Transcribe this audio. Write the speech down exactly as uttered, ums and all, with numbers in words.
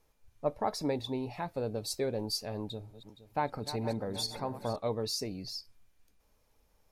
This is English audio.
Approximately half of the students and faculty members come from overseas.